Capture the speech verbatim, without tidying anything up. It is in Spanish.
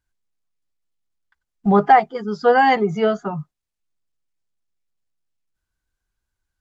Bota, es que eso suena delicioso.